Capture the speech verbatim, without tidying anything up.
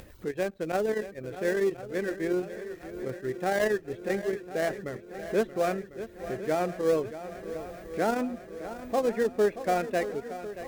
presents another in a series of interviews with retired distinguished staff members. This one is John Perosi. John, what was your first contact with